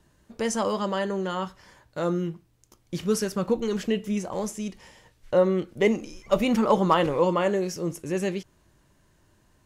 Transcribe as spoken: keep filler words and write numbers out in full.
besser eurer Meinung nach? Ähm, ich muss jetzt mal gucken im Schnitt, wie es aussieht. Ähm, wenn, auf jeden Fall eure Meinung. Eure Meinung ist uns sehr, sehr wichtig.